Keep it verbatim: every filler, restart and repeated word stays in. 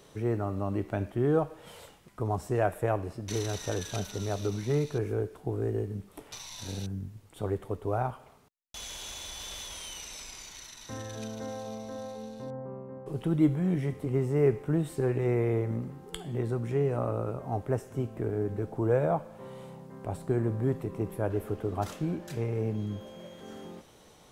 J'ai dans, dans des peintures commencé à faire des, des installations éphémères d'objets que je trouvais euh, sur les trottoirs. Au tout début, j'utilisais plus les, les objets euh, en plastique de couleur parce que le but était de faire des photographies. Et